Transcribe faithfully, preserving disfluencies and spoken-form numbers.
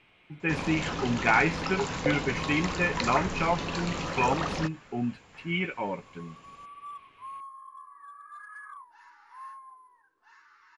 sich um Geister für bestimmte Landschaften, Pflanzen und Tierarten.